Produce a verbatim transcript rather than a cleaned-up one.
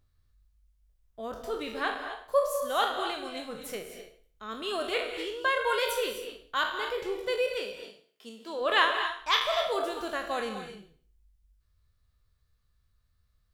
অর্থ বিভাগ খুব স্লথ বলে মনে হচ্ছে। আমি ওদের তিনবার বলেছি আপনাকে ঢুকতে দিতে, কিন্তু ওরা এখনো পর্যন্ত তা করেনি।